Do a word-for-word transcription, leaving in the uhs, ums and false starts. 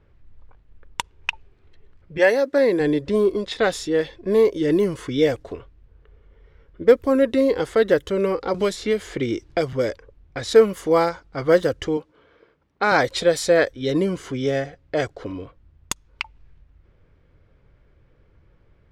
Beaeɛ bɛn na ne din nkyerɛaseɛ ne yɛne mfuyɛɛ ko. Bepɔ no din Afagyato no abɔseɛ firi ɛhɔ asɛmfua Avagyato a kyerɛ sɛ yɛne mfuyɛɛ ɛko mu.